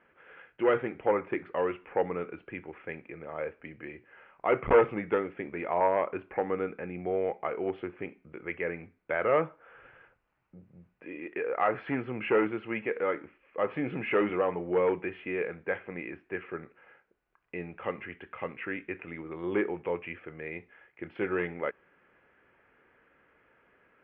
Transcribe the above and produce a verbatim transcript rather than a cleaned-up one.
Do I think politics are as prominent as people think in the I F B B? I personally don't think they are as prominent anymore. I also think that they're getting better. I've seen some shows this week, like I've seen some shows around the world this year, and definitely it's different in country to country. Italy was a little dodgy for me, considering like